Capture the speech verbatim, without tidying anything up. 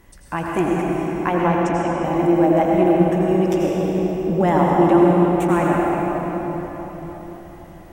I think I like to think that anyway, that, you know, we communicate well. We don't try to